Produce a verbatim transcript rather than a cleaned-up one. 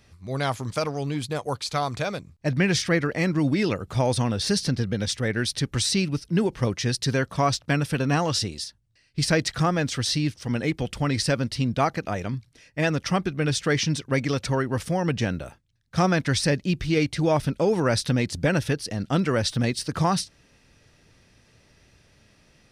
More now from Federal News Network's Tom Temin. Administrator Andrew Wheeler calls on assistant administrators to proceed with new approaches to their cost-benefit analyses. He cites comments received from an April twenty seventeen docket item and the Trump administration's regulatory reform agenda. Commenter said E P A too often overestimates benefits and underestimates the cost.